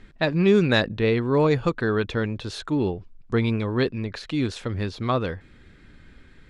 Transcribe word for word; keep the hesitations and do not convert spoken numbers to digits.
At noon that day, Roy Hooker returned to school, bringing a written excuse from his mother.